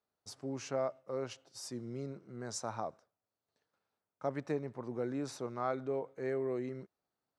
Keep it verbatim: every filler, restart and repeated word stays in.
Spusha është si min me sahat. Kapiteni i Portugalisë, Ronaldo, euro im